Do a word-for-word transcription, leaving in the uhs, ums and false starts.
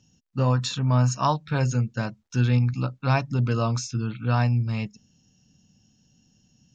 though it remains all-present that the ring rightly belongs to the Rhine maiden.